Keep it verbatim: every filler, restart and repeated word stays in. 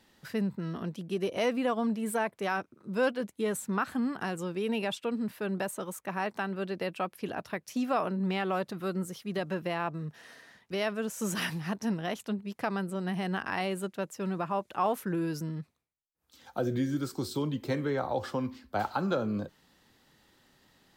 finden. Und die G D L wiederum, die sagt, ja, würdet ihr es machen, also weniger Stunden für ein besseres Gehalt, dann würde der Job viel attraktiver und mehr Leute würden sich wieder bewerben. Wer, würdest du sagen, hat denn recht und wie kann man so eine Henne-Ei-Situation überhaupt auflösen? Also diese Diskussion, die kennen wir ja auch schon bei anderen